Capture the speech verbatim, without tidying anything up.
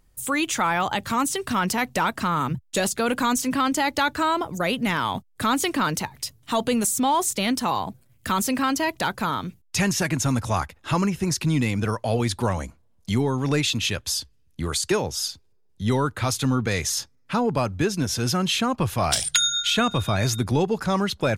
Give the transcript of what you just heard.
Free trial at constant contact dot com. Just go to constant contact dot com right now. Constant Contact, helping the small stand tall. constant contact dot com. Ten seconds on the clock. How many things can you name that are always growing? Your relationships, your skills, your customer base. How about businesses on Shopify? Shopify is the global commerce platform